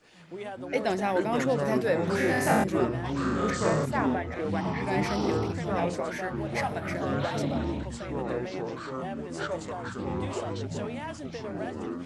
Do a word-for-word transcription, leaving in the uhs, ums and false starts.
哎，等一下，我刚刚说的不太对，不是下肢，不是说下半身，完全是跟身体的平衡，要说的是上半身的关系。